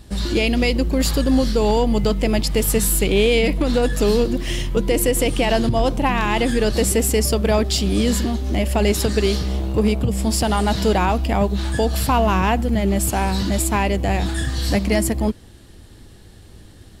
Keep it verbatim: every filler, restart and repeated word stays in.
E aí no meio do curso tudo mudou, mudou o tema de T C C, mudou tudo. O T C C que era numa outra área virou T C C sobre autismo, né? Falei sobre currículo funcional natural, que é algo pouco falado, né? nessa, nessa área da, da criança com